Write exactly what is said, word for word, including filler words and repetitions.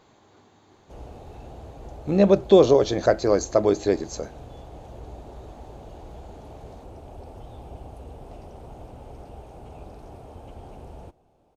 Мне бы тоже очень хотелось с тобой встретиться.